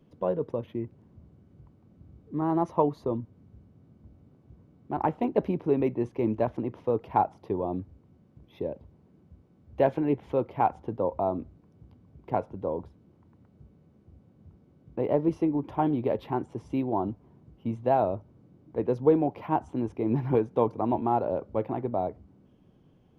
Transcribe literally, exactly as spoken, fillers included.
Spider plushie. Man, that's wholesome. Man, I think the people who made this game definitely prefer cats to, um, shit. Definitely prefer cats to do um, cats to dogs. Like, every single time you get a chance to see one, he's there. Like, there's way more cats in this game than there is dogs, and I'm not mad at it. Why can't I go back?